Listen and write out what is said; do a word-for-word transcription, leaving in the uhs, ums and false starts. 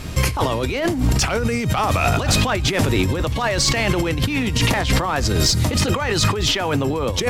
Hello again. Tony Barber. Let's play Jeopardy, where the players stand to win huge cash prizes. It's the greatest quiz show in the world. Jeopardy.